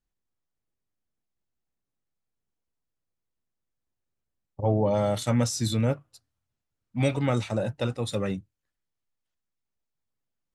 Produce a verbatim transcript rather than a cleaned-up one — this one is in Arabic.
هو خمس سيزونات، مجمل الحلقات ثلاثة وسبعين.